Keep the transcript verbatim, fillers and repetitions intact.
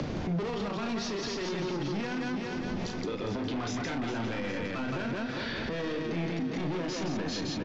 εμπρός να πάει σε, σε λειτουργία, δοκιμαστικά μιλάμε πάντα, ε, τη, τη διασύνδεση.